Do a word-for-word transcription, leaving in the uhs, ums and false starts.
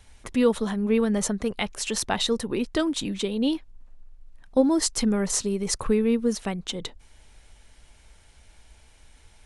to be awful hungry when there's something extra special to eat, don't you, Janie? Almost timorously this query was ventured.